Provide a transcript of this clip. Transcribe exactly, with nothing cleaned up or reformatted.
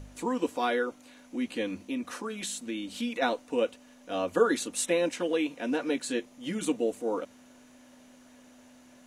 through the fire, we can increase the heat output uh, very substantially, and that makes it usable for